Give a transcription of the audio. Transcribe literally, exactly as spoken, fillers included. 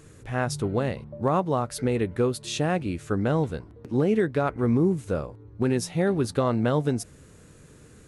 passed away. Roblox made a ghost Shaggy for Melvin. It later got removed though. When his hair was gone, Melvin's